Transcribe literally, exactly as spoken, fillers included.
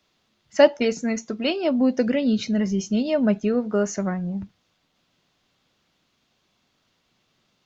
Соответственно, выступление будет ограничено разъяснением мотивов голосования.